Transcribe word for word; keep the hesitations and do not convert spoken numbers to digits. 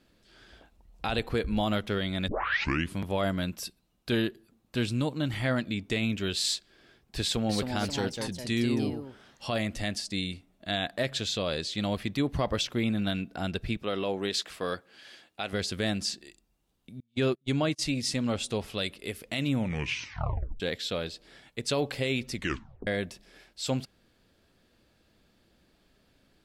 adequate monitoring and a safe environment, there there's nothing inherently dangerous to someone, someone with cancer, cancer to, to do, do high intensity uh, exercise. You know, if you do a proper screening and, and the people are low risk for adverse events, you you might see similar stuff. Like if anyone was to exercise, it's okay to get prepared. Some